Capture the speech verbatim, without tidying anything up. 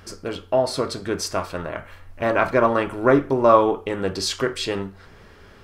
There's all sorts of good stuff in there. And I've got a link right below in the description